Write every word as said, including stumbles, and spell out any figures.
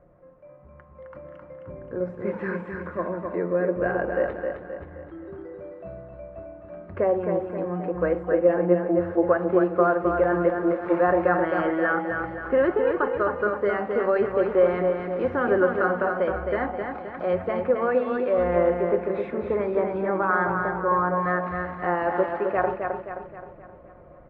Lo stetoscopio, guardate. Carissimo anche questo, grande puffo, quanti ricordi, grande puffo, Gargamella. Scrivetemi qua sotto se anche voi siete, io sono dell'ottantasette, e se anche voi eh, siete cresciute negli anni novanta con eh, questi caricati.